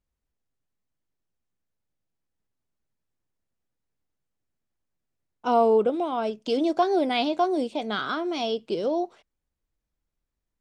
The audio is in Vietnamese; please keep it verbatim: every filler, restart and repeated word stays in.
Ừ đúng rồi, kiểu như có người này hay có người khác nọ mà kiểu